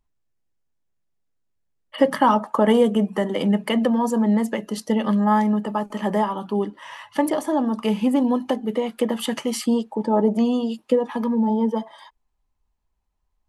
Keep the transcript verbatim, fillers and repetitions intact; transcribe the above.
فكرة عبقرية جدا، لأن بجد معظم الناس بقت تشتري أونلاين وتبعت الهدايا على طول. فانتي أصلا لما تجهزي المنتج بتاعك كده بشكل شيك وتعرضيه كده بحاجة مميزة،